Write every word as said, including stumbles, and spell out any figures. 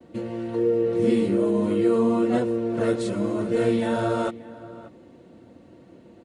धियो यो न प्रचोदयात्।